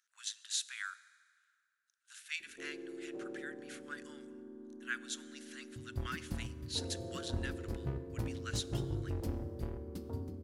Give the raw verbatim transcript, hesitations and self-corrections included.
was in despair. The fate of Agnew had prepared me for my own, and I was only thankful that my fate, since it was inevitable, would be less appalling.